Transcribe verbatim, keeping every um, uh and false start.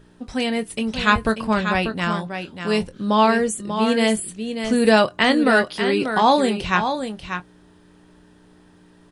Planets in Planets Capricorn, in Capricorn right, now, right now with Mars, with Mars Venus, Venus, Pluto, and Pluto Mercury, and Mercury all in Cap. All in Cap-